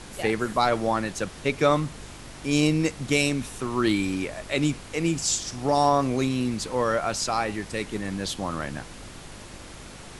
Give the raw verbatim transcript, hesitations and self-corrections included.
Yes. Favored by one. It's a pick 'em in game three. Any any strong leans or a side you're taking in this one right now?